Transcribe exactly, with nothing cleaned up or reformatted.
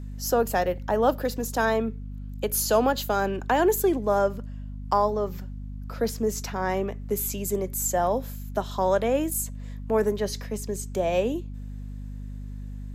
So excited. I love Christmas time. It's so much fun. I honestly love all of Christmas time, the season itself, the holidays, more than just Christmas Day.